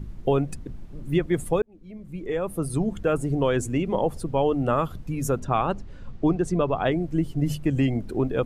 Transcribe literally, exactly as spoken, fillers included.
Und wir, wir folgen ihm, wie er versucht, da sich ein neues Leben aufzubauen nach dieser Tat und es ihm aber eigentlich nicht gelingt. Und er